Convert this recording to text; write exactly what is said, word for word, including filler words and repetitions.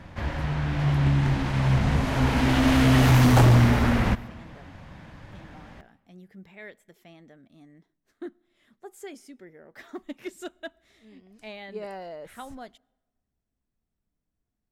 And you compare it to the fandom in, let's say, superhero comics, mm-hmm. and yes. how much